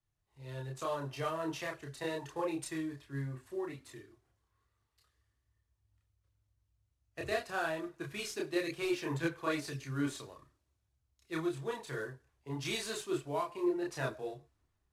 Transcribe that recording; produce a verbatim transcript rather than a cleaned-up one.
And it's on John chapter ten, twenty-two through forty-two. At that time, the Feast of Dedication took place at Jerusalem. It was winter, and Jesus was walking in the temple,